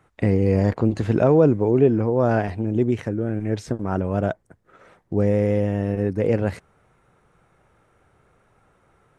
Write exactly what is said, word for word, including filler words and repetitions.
إيه كنت في الأول بقول اللي هو احنا ليه بيخلونا نرسم على ورق، وده ايه الرخ